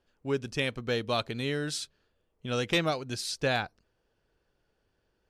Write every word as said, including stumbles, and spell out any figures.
with the Tampa Bay Buccaneers. You know, they came out with this stat